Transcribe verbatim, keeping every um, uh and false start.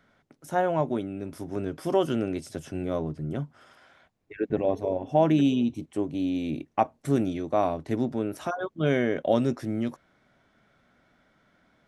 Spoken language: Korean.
사용하고 있는 부분을 풀어주는 게 진짜 중요하거든요. 예를 들어서 허리 뒤쪽이 아픈 이유가 대부분 사용을 어느 근육